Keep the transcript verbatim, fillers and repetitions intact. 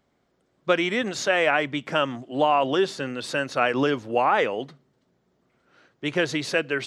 But he didn't say I become lawless in the sense I live wild, because he said there's